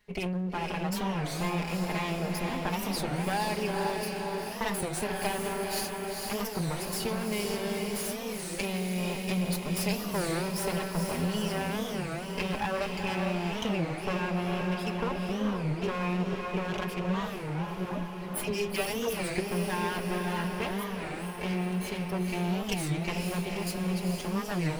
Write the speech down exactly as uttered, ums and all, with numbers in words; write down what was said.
tienen para relacionarse entre ellos, ¿no? Para ser solidarios, para ser cercanos en las conversaciones, eh, en los consejos, en la compañía. Eh, ahora que, que vivo fuera de México, lo, lo he reafirmado, ¿no? Si bien ya hay cosas que pensaba antes, eh, siento que, que sí, que la relación es mucho más abierta.